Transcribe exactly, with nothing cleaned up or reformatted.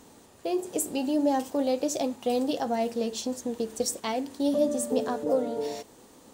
friends, इस video में आपको latest and trendy abaya collections में पिक्चर्स ऐड किए हैं, जिसमें आपको